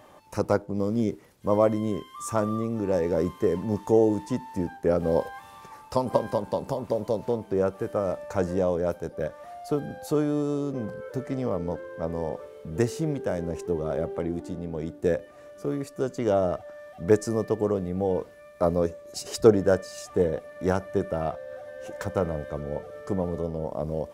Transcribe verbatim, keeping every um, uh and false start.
叩くのに周りにさんにんぐらいがいて向こう打ちって言ってあのトントントントントントントントンとやってた鍛冶屋をやってて、そ, そういう時にはもうあの弟子みたいな人がやっぱりうちにもいて、そういう人たちが別のところにもあの独り立ちしてやってた方なんかも熊本のあの